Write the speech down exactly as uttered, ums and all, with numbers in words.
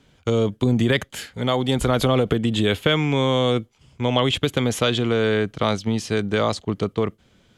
în direct în audiență națională pe Digi F M. Mă mai uit și peste mesajele transmise de ascultători